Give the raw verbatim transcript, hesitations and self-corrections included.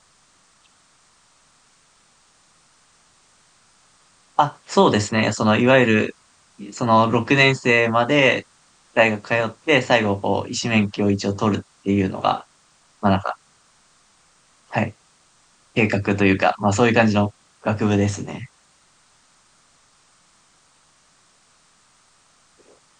あ、そうですね。その、いわゆる、その、ろくねん生まで大学通って、最後、こう、医師免許を一応取るっていうのが、まあなんか、はい、計画というか、まあそういう感じの学部ですね。